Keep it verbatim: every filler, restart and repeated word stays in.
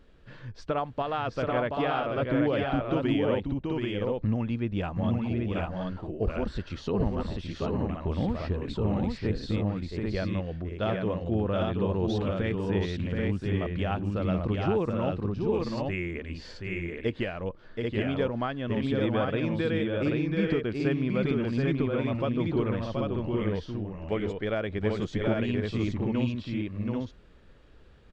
strampalata, che era chiara, la tua è tutto vero, è tutto vero, non li vediamo, non li vediamo ancora, o forse ci sono, ma non ci fanno riconoscere, sono gli stessi che hanno buttato ancora le loro schifezze nell'ultima piazza l'altro giorno, l'altro giorno, è chiaro, è che Emilia Romagna non si deve arrendere, e l'invito del Sammy Varin, un invito che non ha fatto ancora nessuno, voglio sperare che adesso si cominci, non